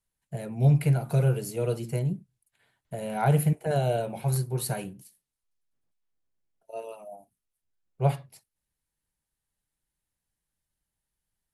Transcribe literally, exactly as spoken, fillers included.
آه، ممكن اكرر الزيارة دي تاني. آه، عارف انت محافظة بورسعيد؟ آه، رحت.